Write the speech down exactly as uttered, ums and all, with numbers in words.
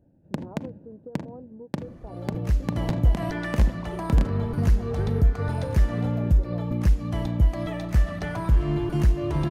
ह्या वस्तूंचे मोल मुखेल कार्यालयातील